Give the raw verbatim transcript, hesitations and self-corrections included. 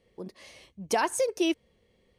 Und das sind die